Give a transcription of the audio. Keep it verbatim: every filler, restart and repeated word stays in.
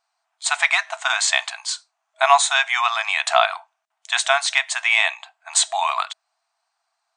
So forget the first sentence, and I'll serve you a linear tale. Just don't skip to the end and spoil it.